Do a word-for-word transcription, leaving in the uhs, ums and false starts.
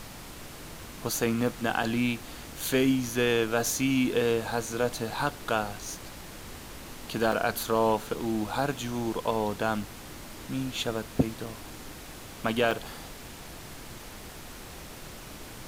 حسین ابن علی فیض وسیع حضرت حق است که در اطراف او هر جور آدم می شود پیدا، مگر